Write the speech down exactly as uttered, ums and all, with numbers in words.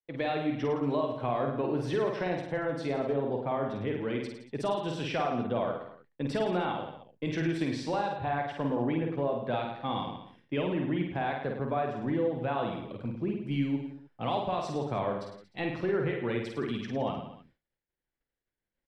value Jordan Love card, but with zero transparency on available cards and hit rates, it's all just a shot in the dark. Until now, introducing Slab Packs from Arena Club dot com, the only repack that provides real value, a complete view on all possible cards, and clear hit rates for each one.